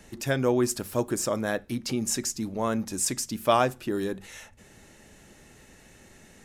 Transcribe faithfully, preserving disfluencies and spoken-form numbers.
We tend always to focus on that eighteen sixty-one to sixty-five period.